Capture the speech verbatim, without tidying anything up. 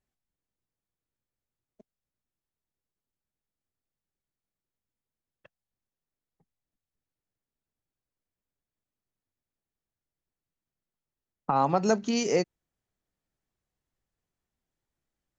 हाँ मतलब कि एक